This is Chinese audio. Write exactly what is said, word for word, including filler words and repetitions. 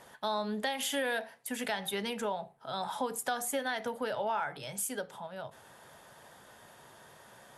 嗯，但是就是感觉那种，嗯，后期到现在都会偶尔联系的朋友。